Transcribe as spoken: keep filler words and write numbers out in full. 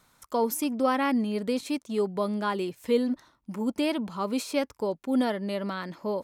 कौशिकद्वारा निर्देशित यो बङ्गाली फिल्म भुतेर भबिष्यतको पुनर्निर्माण हो।